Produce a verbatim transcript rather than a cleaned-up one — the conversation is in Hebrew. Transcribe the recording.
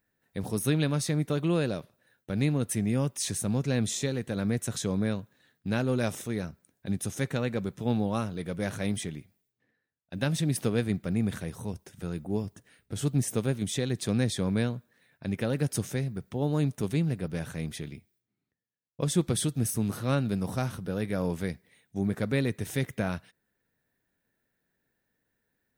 הם חוזרים למה שהם התרגלו אליו. פנים רציניות ששמות להם שלט על המצח שאומר, נא לא להפריע, אני צופה כרגע בפרומו רע לגבי החיים שלי. אדם שמסתובב עם פנים מחייכות ורגועות, פשוט מסתובב עם שלט שונה שאומר, אני כרגע צופה בפרומואים טובים לגבי החיים שלי. או שהוא פשוט מסונכרן ונוכח ברגע ההווה, והוא מקבל את אפקט ה...